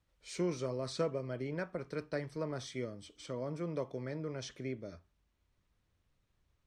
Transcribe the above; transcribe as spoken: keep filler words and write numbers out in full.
S'usa la ceba marina per tractar inflamacions, segons un document d'un escriba.